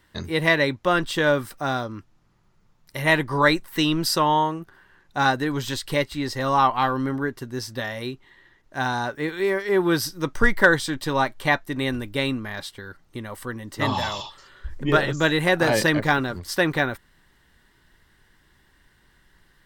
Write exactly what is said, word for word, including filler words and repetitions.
It had a bunch of, um, it had a great theme song uh, that was just catchy as hell. I, I remember it to this day. Uh, it, it, it was the precursor to like Captain N the Game Master, you know, for Nintendo. Oh, but yes. but it had that I, same I, kind of same kind of.